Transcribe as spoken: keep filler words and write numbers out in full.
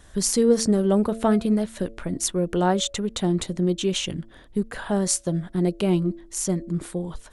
Pursuers, no longer finding their footprints, were obliged to return to the magician, who cursed them and again sent them forth.